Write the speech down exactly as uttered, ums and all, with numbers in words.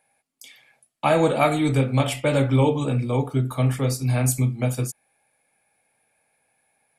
I would argue that much better global and local contrast enhancement methods